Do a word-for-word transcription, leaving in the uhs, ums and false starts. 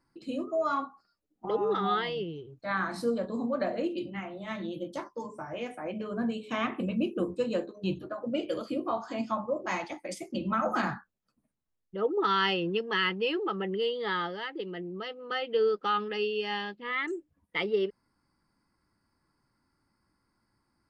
thiếu đúng không? Đúng ờ, rồi. Trà xưa giờ tôi không có để ý chuyện này nha, vậy thì chắc tôi phải phải đưa nó đi khám thì mới biết được, chứ giờ tôi nhìn tôi đâu có biết được có thiếu không hay không đúng bà, chắc phải xét nghiệm máu à. Đúng rồi, nhưng mà nếu mà mình nghi ngờ á, thì mình mới mới đưa con đi uh, khám, tại vì